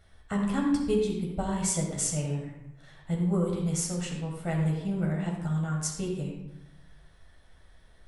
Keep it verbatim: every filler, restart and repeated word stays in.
"I'm come to bid you goodbye," said the sailor, and would, in his sociable, friendly humour, have gone on speaking.